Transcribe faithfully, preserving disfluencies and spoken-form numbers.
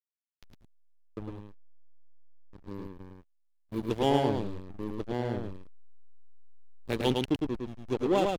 le grand, le grand, la grande troupe du roi